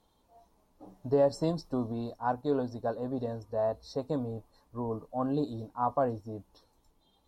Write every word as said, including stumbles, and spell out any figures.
There seems to be archaeological evidence that Sekhemib ruled only in Upper Egypt.